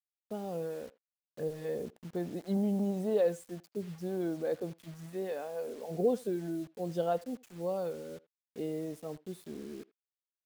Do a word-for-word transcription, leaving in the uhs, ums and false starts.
pas euh, euh, immunisé à ce truc de, bah, comme tu disais, euh, en gros, ce, le on dira tout, tu vois, euh, et c'est un peu ce